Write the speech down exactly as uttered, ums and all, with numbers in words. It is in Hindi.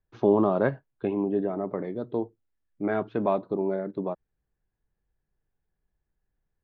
फोन आ रहा है, कहीं मुझे जाना पड़ेगा, तो मैं आपसे बात करूंगा यार दोबारा।